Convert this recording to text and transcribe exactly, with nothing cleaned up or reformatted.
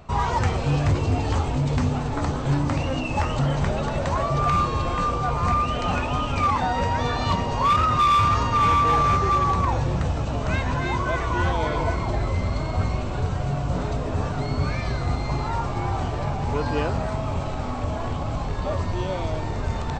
Bastian. Bastian.